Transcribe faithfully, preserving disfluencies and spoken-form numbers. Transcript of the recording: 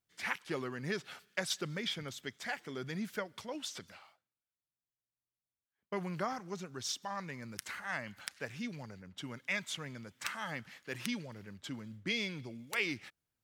spectacular, in his estimation of spectacular, then he felt close to God. But when God wasn't responding in the time that he wanted him to, and answering in the time that he wanted him to, and being the way